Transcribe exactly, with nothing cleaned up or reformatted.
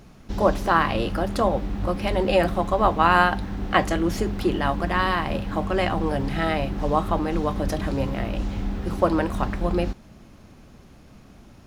กดใส่ก็จบก็แค่นั้นเองเขาก็บอกว่าอาจจะรู้สึกผิดแล้วก็ได้เขาก็เลยเอาเงินให้เพราะว่าเขาไม่รู้ว่าเขาจะทำยังไงคือคนมันขอโทษไม่